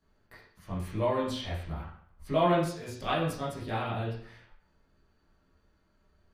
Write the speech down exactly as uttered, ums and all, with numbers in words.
von Florence Schaffner. Florence ist dreiundzwanzig Jahre alt